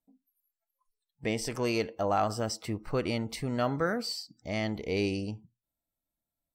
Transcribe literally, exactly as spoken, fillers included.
Basically, it allows us to put in two numbers and a